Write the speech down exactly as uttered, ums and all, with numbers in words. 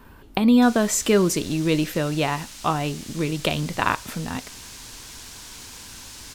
Any other skills that you really feel, yeah, I really gained that from that?